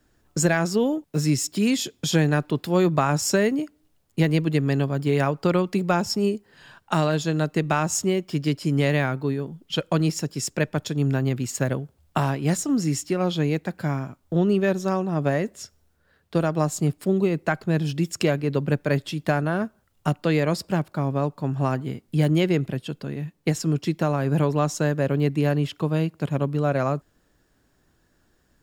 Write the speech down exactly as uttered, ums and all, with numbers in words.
Zrazu zistíš, že na tú tvoju báseň, ja nebudem menovať jej autorov tých básní, ale že na tie básne ti deti nereagujú. Že oni sa ti s prepáčením na ne vyserú. A ja som zistila, že je taká univerzálna vec, ktorá vlastne funguje takmer vždycky, ak je dobre prečítaná, a to je rozprávka o veľkom hlade. Ja neviem, prečo to je. Ja som ju čítala aj v rozhlase Verone Dianiškovej, ktorá robila reláciu.